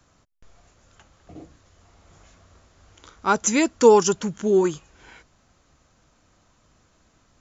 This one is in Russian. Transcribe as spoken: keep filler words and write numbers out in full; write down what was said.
ответ тоже тупой